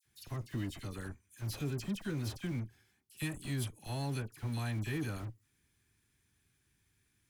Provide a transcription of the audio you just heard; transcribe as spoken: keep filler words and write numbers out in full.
talk to each other. And so the teacher and the student can't use all that combined data